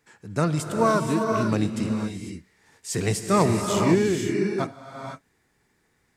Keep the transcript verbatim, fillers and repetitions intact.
Dans l'histoire de l'humanité, c'est l'instant où Dieu a